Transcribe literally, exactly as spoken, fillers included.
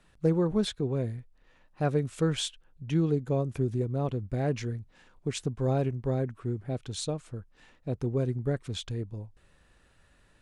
They were whisked away, having first duly gone through the amount of badgering which the bride and bridegroom have to suffer at the wedding breakfast table.